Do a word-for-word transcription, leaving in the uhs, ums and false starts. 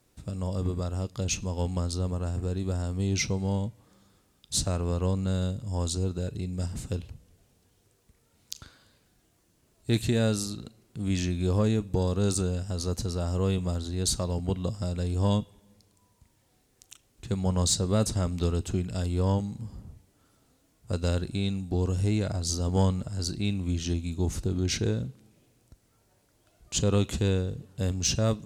و نائب برحقش مقام معظم رهبری و همه شما سروران حاضر در این محفل. یکی از ویژگی های بارز حضرت زهرای مرضیه سلام الله علیها که مناسبت هم داره تو این ایام و در این برهه از زمان از این ویژگی گفته بشه، چرا که امشب